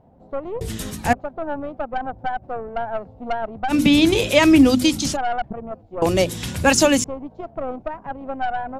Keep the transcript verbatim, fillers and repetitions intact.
A questo momento abbiamo fatto la bambini e a minuti ci sarà la premiazione. Verso le sedici e trenta arriveranno